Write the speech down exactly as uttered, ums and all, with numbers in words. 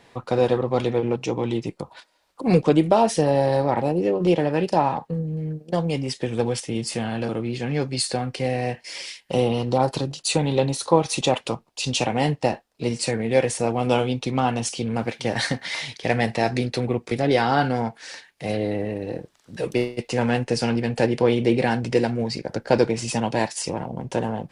può accadere proprio a livello geopolitico. Comunque, di base, guarda, ti devo dire la verità, mm, non mi è dispiaciuta questa edizione dell'Eurovision. Io ho visto anche eh, le altre edizioni gli anni scorsi. Certo, sinceramente, l'edizione migliore è stata quando hanno vinto i Maneskin, ma perché chiaramente ha vinto un gruppo italiano e obiettivamente sono diventati poi dei grandi della musica. Peccato che si siano persi ora momentaneamente.